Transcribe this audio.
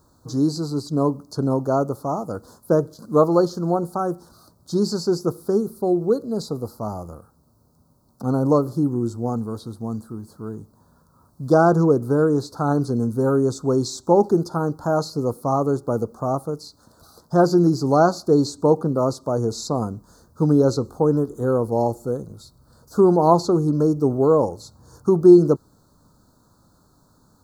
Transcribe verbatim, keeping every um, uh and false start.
Jesus is know, to know God the Father. In fact, Revelation one five, Jesus is the faithful witness of the Father. And I love Hebrews one, verses one through three. God, who at various times and in various ways spoke in time past to the fathers by the prophets, has in these last days spoken to us by his Son, whom he has appointed heir of all things, through whom also he made the worlds, who being the